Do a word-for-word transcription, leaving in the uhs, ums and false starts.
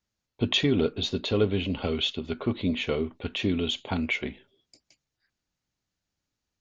Petula is the television host of the cooking show Petula's Pantry.